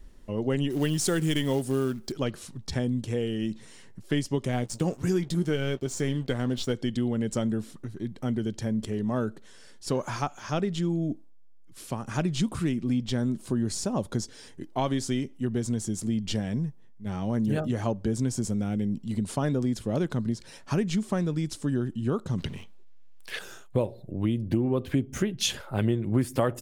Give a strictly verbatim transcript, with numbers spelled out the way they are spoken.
When you when you start hitting over t- like ten K, Facebook ads don't really do the, the same damage that they do when it's under under the ten K mark. So how how did you find, how did you create lead gen for yourself? Because obviously your business is lead gen now, and you yeah. you help businesses in that, and you can find the leads for other companies. How did you find the leads for your your company? Well, we do what we preach. I mean, we started